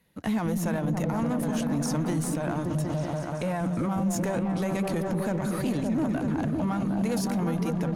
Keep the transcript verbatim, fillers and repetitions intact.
hänvisar även till annan forskning som visar att eh, man ska lägga krut på själva skillnaden här. Och man, dels kan man ju titta